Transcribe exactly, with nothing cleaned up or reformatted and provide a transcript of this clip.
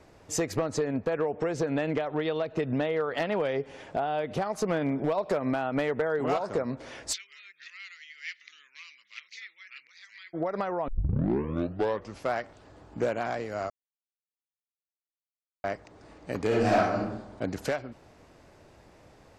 Six months in federal prison, then got reelected mayor anyway. Uh, Councilman, welcome. Uh, Mayor Barry, welcome. welcome. So, uh, Gerardo, you're absolutely wrong about okay, what, what am I wrong? About the fact that I, uh, it didn't happen, and the